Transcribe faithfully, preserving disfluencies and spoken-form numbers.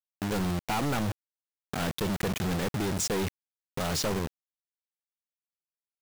gần tám năm à, trên kênh truyền hình ép bê en xê, và sau